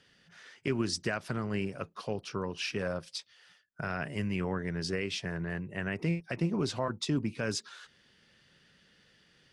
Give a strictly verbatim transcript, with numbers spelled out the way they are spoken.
it was definitely a cultural shift uh, in the organization. And, and I think, I think it was hard too, because